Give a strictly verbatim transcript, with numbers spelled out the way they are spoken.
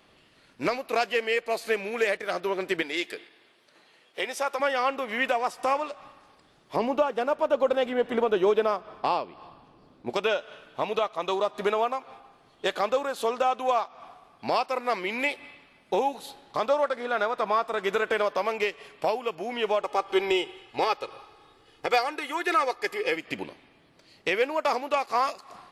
නමුත් රජයේ මේ ප්‍රශ්නේ මූලයේ හැටියට හඳුනගෙන තිබෙන්නේ ඒක. ඒ නිසා තමයි ආණ්ඩුව විවිධ අවස්ථාවල හමුදා ජනපද ගොඩනැගීමේ පිළිබඳ යෝජනා ආවේ. මොකද හමුදා කඳවුරක් තිබෙනවා නම් ඒ කඳවුරේ සොල්දාදුවා මාතර නම් ඉන්නේ. ඔහු කඳවුරට ගිහිලා නැවත මාතර ගෙදරට එනවා. තමන්ගේ පවුල භූමිය බවට පත් වෙන්නේ මාතර. හැබැයි ආණ්ඩුවේ යෝජනාවක් ඇවිත් තිබුණා. ඒ වෙනුවට හමුදා